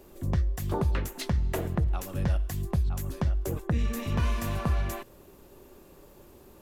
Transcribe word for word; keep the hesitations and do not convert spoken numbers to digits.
Elevator, elevator.